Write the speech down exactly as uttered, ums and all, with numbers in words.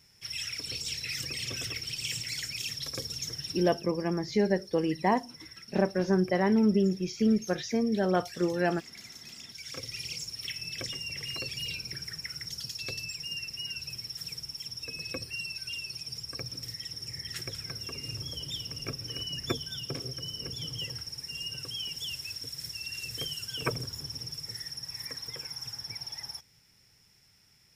I la programació d'actualitat representaran un vint-i-cinc per cent de la programació.